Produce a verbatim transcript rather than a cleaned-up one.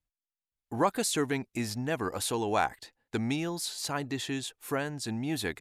Rucka Serving is never a solo act. The meals, side dishes, friends, and music